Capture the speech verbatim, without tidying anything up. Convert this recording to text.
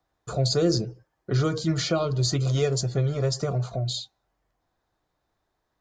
Française, Joachim Charles de Seglières et sa famille restèrent en France.